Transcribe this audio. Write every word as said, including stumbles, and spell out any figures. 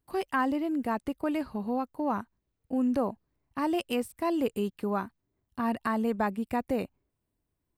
ᱡᱚᱠᱷᱚᱡ ᱟᱞᱮᱨᱮᱱ ᱜᱟᱛᱮ ᱠᱚᱞᱮ ᱦᱚᱦᱚ ᱟᱠᱚᱣᱟ ᱩᱱᱫᱚ ᱟᱞᱮ ᱮᱥᱠᱟᱨ ᱞᱮ ᱟᱹᱭᱠᱟᱹᱣᱟ ᱟᱨ ᱟᱞᱮ ᱵᱟᱹᱜᱤ ᱠᱟᱛᱮ